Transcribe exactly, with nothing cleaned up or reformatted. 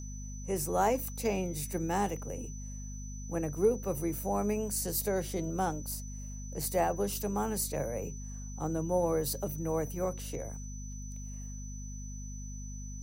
His life changed dramatically when a group of reforming Cistercian monks established a monastery on the moors of North Yorkshire.